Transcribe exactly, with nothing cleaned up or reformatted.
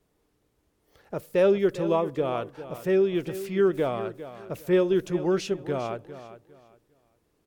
A failure to love God, a failure to fear God, a failure to worship God.